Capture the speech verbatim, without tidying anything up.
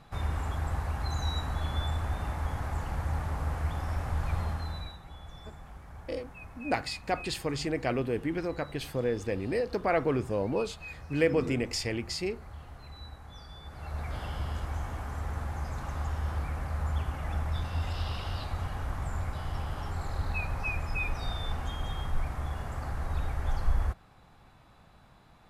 Ε, εντάξει, κάποιες φορές είναι καλό το επίπεδο, κάποιες φορές δεν είναι. Το παρακολουθώ όμως, βλέπω mm. την εξέλιξη.